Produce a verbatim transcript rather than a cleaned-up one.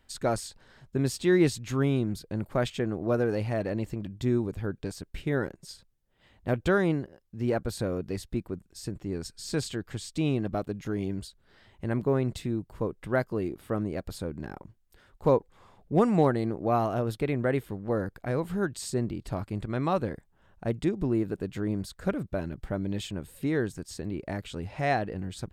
discuss the mysterious dreams and question whether they had anything to do with her disappearance. Now, during the episode, they speak with Cynthia's sister, Christine, about the dreams, and I'm going to quote directly from the episode now. Quote, "One morning, while I was getting ready for work, I overheard Cindy talking to my mother. I do believe that the dreams could have been a premonition of fears that Cindy actually had in her sub-